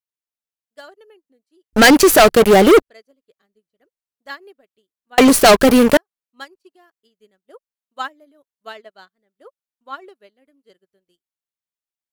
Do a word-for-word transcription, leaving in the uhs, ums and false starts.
Government నుంచి మంచి సౌకర్యాలు ప్రజలకి అందించడం, దాన్ని బట్టి వాళ్ళు సౌకర్యంగా మంచిగా ఈ దినంలో వాళ్ళలో వాళ్ళ వాహనంలో వాళ్ళు వెళ్ళడం జరుగుతుంది.